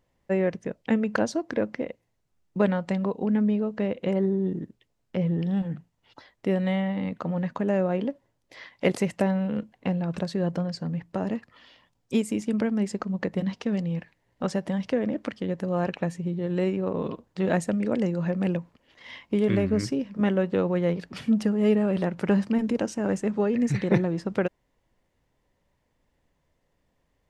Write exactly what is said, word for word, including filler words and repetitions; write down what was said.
divertido. En mi caso, creo que, bueno, tengo un amigo que él, él tiene como una escuela de baile. Él sí está en, en la otra ciudad donde son mis padres. Y sí, siempre me dice como que tienes que venir. O sea, tienes que venir porque yo te voy a dar clases. Y yo le digo, yo a ese amigo le digo gemelo. Y yo le digo, Ujú. sí, gemelo, yo voy a ir. Yo voy a ir a bailar. Pero es mentira, o sea, a veces voy y ni siquiera le aviso, pero